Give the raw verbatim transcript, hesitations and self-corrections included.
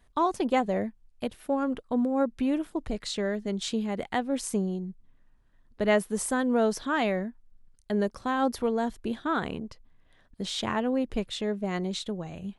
Altogether, it formed a more beautiful picture than she had ever seen. But as the sun rose higher, and the clouds were left behind, the shadowy picture vanished away.